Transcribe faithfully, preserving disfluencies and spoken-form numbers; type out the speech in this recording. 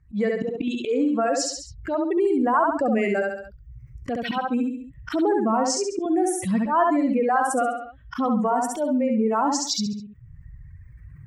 यद्यपि एहि वर्ष कंपनी लाभ कमेलक, तथापि हमर वार्षिक बोनस घटा देल गेला सँ हम वास्तव में निराश छी।